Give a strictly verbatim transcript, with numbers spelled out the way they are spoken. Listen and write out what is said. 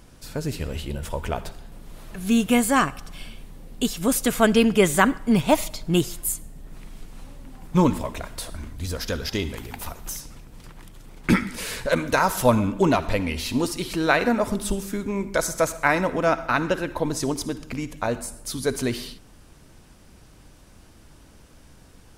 Das versichere ich Ihnen, Frau Klatt. Wie gesagt, ich wusste von dem gesamten Heft nichts. Nun, Frau Klatt, an dieser Stelle stehen wir jedenfalls. Davon unabhängig muss ich leider noch hinzufügen, dass es das eine oder andere Kommissionsmitglied als zusätzlich